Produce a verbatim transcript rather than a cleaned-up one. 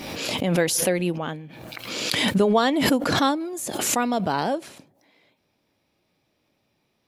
in verse thirty-one. The one who comes from above